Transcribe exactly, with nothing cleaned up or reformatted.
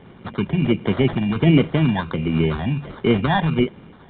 strategic position within the framework of the U N is that of the